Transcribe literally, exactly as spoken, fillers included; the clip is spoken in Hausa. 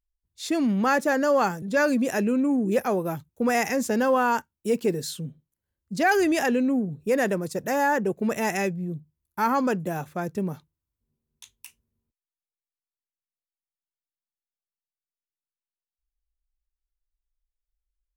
Shin mata nawa Jarumi Ali Nuhu ya aura kuma ‘ya'yansa nawa yake da su? Jarumi Ali Nuhu yana da mace ɗaya da kuma ‘ya'ya biyu, Ahmad da Fatima.